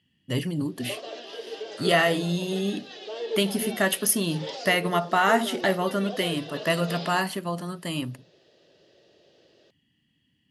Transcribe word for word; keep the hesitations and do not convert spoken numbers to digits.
dez minutos. E aí tem que ficar, tipo assim, pega uma parte, aí volta no tempo. Aí pega outra parte e volta no tempo.